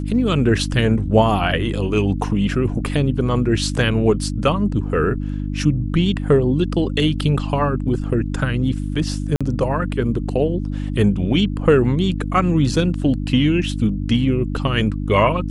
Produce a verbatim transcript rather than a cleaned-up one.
Can you understand why a little creature who can't even understand what's done to her should beat her little aching heart with her tiny fist in the dark and the cold and weep her meek unresentful tears to dear kind God?